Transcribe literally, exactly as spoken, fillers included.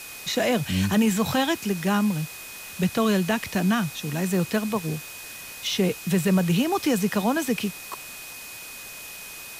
להישאר. Mm. אני זוכרת לגמרי, בתור ילדה קטנה, שאולי זה יותר ברור, ש... וזה מדהים אותי הזיכרון הזה, כי